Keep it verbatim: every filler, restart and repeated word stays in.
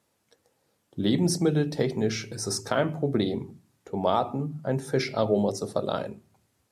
Lebensmitteltechnisch ist es kein Problem, Tomaten ein Fischaroma zu verleihen.